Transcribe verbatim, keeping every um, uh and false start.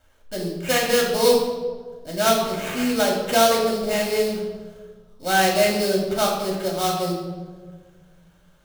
incredible, enough to see like jolly companions, while I then will talk Mister Hawkins